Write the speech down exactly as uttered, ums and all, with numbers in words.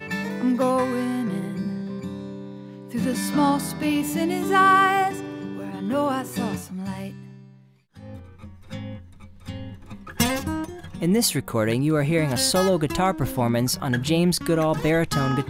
I'm going in through the small space in his eyes where I know I saw some light. In this recording, you are hearing a solo guitar performance on a James Goodall baritone guitar.